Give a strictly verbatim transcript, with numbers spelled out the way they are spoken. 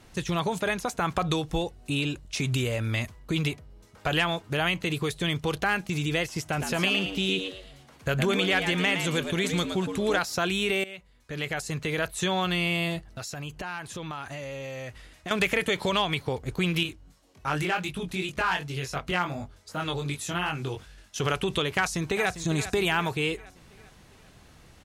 c'è una conferenza stampa dopo il C D M, quindi parliamo veramente di questioni importanti, di diversi stanziamenti, da due miliardi e mezzo per turismo e cultura a salire per le casse integrazione, la sanità, insomma è, è un decreto economico e quindi al di là di tutti i ritardi che sappiamo stanno condizionando soprattutto le casse integrazioni, speriamo che